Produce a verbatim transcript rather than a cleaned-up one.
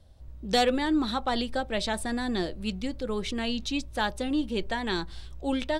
दरम्यान महापालिका प्रशासनानं विद्युत रोषणाईची चाचणी घेताना उलटा